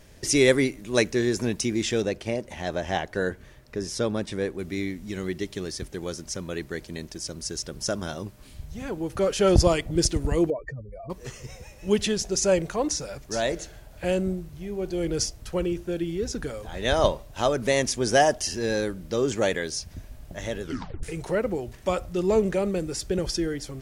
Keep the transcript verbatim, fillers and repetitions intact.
See, every like there isn't a T V show that can't have a hacker, because so much of it would be, you know, ridiculous if there wasn't somebody breaking into some system somehow. Yeah, we've got shows like Mister Robot coming up, which is the same concept. Right. And you were doing this twenty, thirty years ago. I know. How advanced was that, uh, those writers ahead of them? Incredible. But The Lone Gunmen, the spin-off series from